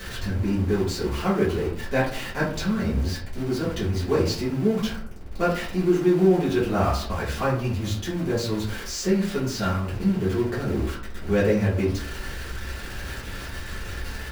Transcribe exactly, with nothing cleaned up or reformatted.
had been built so hurriedly that at times he was up to his waist in water. But he was rewarded at last by finding his two vessels safe and sound in Little Cove, where they had been